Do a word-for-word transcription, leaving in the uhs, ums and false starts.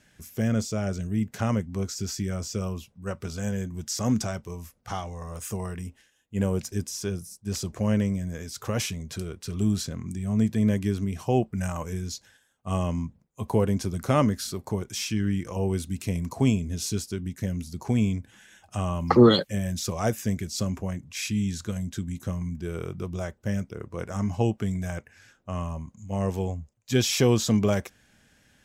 fantasize and read comic books to see ourselves represented with some type of power or authority. You know, it's it's it's disappointing and it's crushing to to lose him. The only thing that gives me hope now is, um, according to the comics, of course, Shuri always became queen. His sister becomes the queen. Um, Correct. And so I think at some point she's going to become the the Black Panther. But I'm hoping that um, Marvel just shows some black